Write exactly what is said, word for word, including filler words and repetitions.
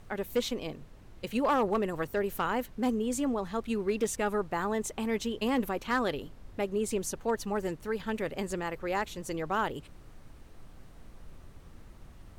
are deficient in. If you are a woman over thirty-five, magnesium will help you rediscover balance, energy, and vitality. Magnesium supports more than three hundred enzymatic reactions in your body